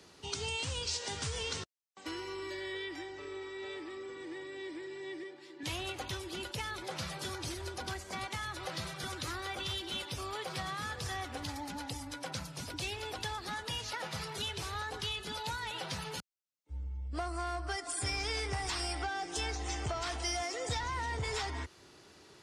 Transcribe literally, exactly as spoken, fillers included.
मोहब्बत से नहीं वाकिफ बहुत अनजान लग